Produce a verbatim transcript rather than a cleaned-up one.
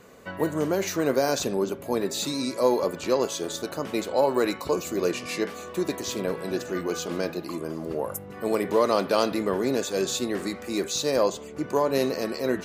When Ramesh Srinivasan was appointed C E O of Agilysys, the company's already close relationship to the casino industry was cemented even more. And when he brought on Don DeMarinis as Senior V P of Sales, he brought in an energy